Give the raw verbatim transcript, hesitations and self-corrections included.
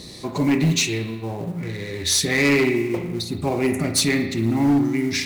Come dicevo, eh, se questi poveri pazienti non riuscissero